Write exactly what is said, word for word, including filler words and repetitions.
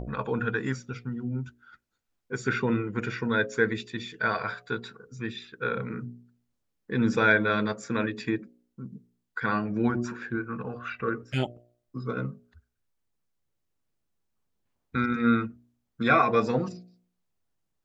Aber unter der estnischen Jugend ist es schon, wird es schon als sehr wichtig erachtet, sich ähm, in seiner Nationalität, keine Ahnung, wohlzufühlen und auch stolz ja. zu sein. Mm, ja, aber sonst